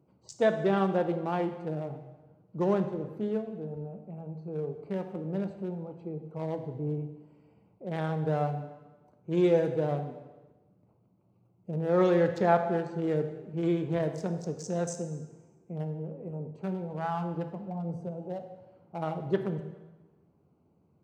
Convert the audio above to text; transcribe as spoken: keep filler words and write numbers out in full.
step down that he might uh, go into the field and, and to care for the ministry in which he had called to be. And uh, he had, um, in the earlier chapters, he had he had some success in in, in turning around different ones uh, that uh, different